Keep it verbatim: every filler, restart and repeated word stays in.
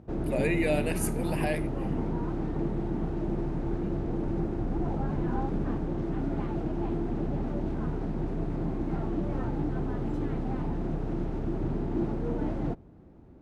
طاقية نفس كل حاجة.